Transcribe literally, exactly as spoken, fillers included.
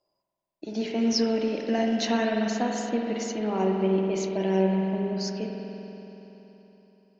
I difensori lanciarono sassi e persino alberi e spararono con moschette.